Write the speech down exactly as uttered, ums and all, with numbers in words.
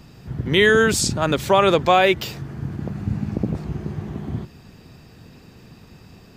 Mirrors on the front of the bike.